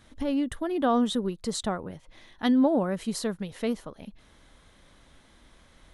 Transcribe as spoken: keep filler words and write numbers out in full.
I'll pay you twenty dollars a week to start with, and more if you serve me faithfully.